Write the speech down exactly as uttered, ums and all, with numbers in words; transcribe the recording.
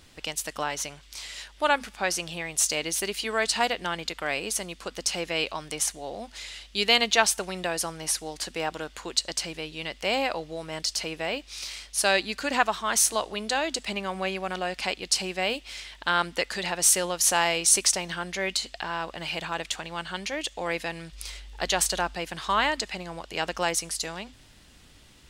against the glazing. What I'm proposing here instead is that if you rotate it ninety degrees and you put the T V on this wall, you then adjust the windows on this wall to be able to put a T V unit there or wall mount a T V. So you could have a high slot window depending on where you want to locate your T V um, that could have a sill of say sixteen hundred uh, and a head height of twenty-one hundred, or even adjust it up even higher depending on what the other glazing's doing.